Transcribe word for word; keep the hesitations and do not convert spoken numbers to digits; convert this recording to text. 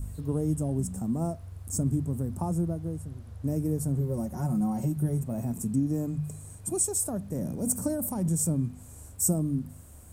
grades always come up. Some people are very positive about grades, some people are negative. Some people are like, I don't know, I hate grades, but I have to do them. So let's just start there. Let's clarify just some some